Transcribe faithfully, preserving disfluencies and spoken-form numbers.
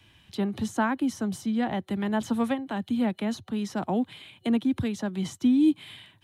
Jen Psaki, som siger, at man altså forventer, at de her gaspriser og energipriser vil stige